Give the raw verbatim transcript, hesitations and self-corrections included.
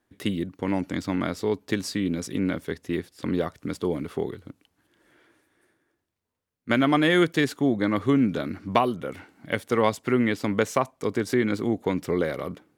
tid på någonting som är så till synes ineffektivt som jakt med stående fågelhund. Men när man är ute i skogen och hunden, Balder, efter att ha sprungit som besatt och till synes okontrollerad,